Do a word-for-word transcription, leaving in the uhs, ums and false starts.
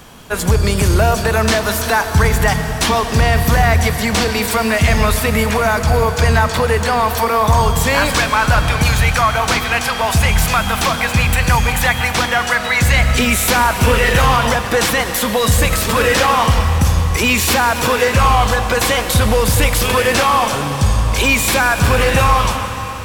With me in love that'll never stop. Raise that twelfth man flag if you really from the Emerald City where I grew up, and I put it on for the whole team. I spread my love through music all the way from the two oh six. Motherfuckers need to know exactly what I represent. Eastside, put it on, represent two oh six, put it on. Eastside, put it on, represent two oh six, put it on. Eastside, put it on.